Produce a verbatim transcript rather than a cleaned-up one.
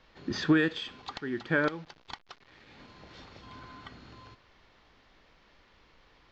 the switch for your tow.